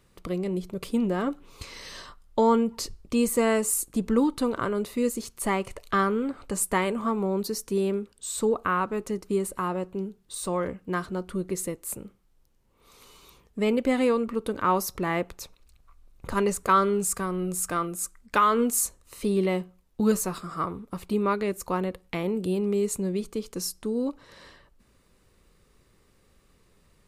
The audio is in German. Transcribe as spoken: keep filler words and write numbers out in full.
bringen, nicht nur Kinder. Und dieses, die Blutung an und für sich zeigt an, dass dein Hormonsystem so arbeitet, wie es arbeiten soll, nach Naturgesetzen. Wenn die Periodenblutung ausbleibt, kann es ganz, ganz, ganz, ganz viele Ursachen haben. Auf die mag ich jetzt gar nicht eingehen. Mir ist nur wichtig, dass du